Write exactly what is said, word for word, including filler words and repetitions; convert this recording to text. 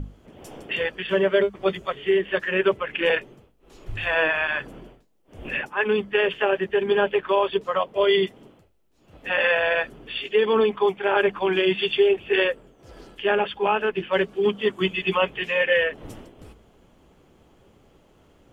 eh, bisogna avere un po' di pazienza, credo, perché eh, hanno in testa determinate cose, però poi eh, si devono incontrare con le esigenze che ha la squadra di fare punti e quindi di mantenere